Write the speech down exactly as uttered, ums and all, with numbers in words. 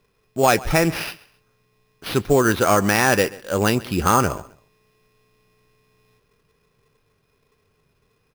why Pence supporters are mad at Elaine Quijano.